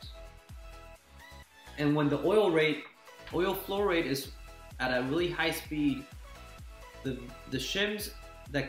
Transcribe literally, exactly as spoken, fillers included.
And when the oil rate, oil flow rate is at a really high speed, the, the shims that